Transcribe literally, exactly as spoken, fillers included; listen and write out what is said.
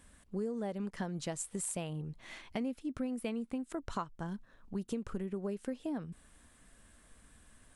We'll let him come just the same, and if he brings anything for Papa, we can put it away for him.